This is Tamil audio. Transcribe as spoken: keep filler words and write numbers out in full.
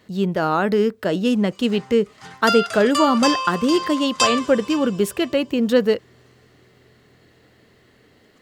இந்த ஆடு கையை நக்கிவிட்டு, அதைக் கழுவாமல் அதே கையைப் பயன்படுத்தி ஒரு பிஸ்கட்டை தின்றது.